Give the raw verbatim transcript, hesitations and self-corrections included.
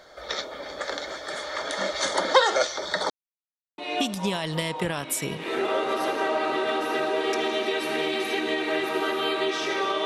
и гениальной операции.